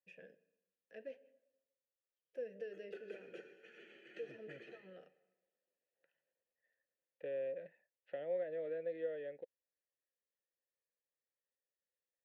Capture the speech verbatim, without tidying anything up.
神，哎不，对对对，是这样的，就他们上了。对，反正我感觉我在那个幼儿园过。